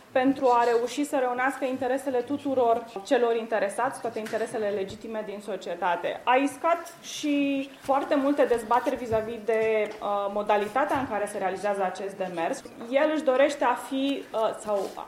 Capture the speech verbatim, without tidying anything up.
pentru a reuși să reunească interesele tuturor celor interesați, toate interesele legitime din societate. A iscat și foarte multe dezbateri vis-a-vis de uh, modalitatea în care se realizează acest demers. El își dorește a fi, uh, sau